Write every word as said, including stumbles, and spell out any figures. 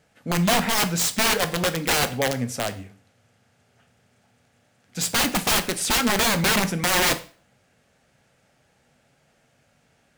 when you have the Spirit of the living God dwelling inside you. Despite the fact that certainly there are moments in my life